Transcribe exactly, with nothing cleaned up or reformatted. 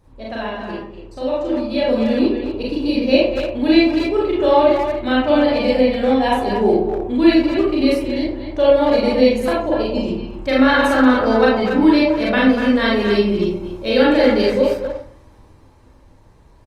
e talata so waktuji jeego joni e kikiri he nguleji ɗi ɓurɗi towde ma tolna e degré de nogas e goho nguleji ɗi ɓurɗi lesɗude tolno e degré de sappo e ɗiɗi te ma asaman o wadde duule e bande hirnange leydi ndi e yontere nde fof